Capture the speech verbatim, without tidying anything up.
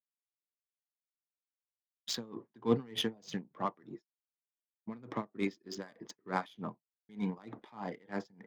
So the golden ratio has certain properties. One of the properties is that it's irrational, meaning like pi, it has an